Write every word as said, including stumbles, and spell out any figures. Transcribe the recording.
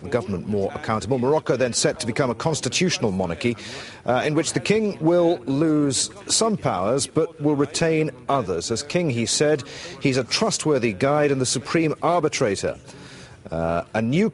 the government more accountable. Morocco then set to become a constitutional monarchy uh, in which the king will lose some powers but will retain others. As king, he said, he's a trustworthy guide and the supreme arbitrator. Uh, a new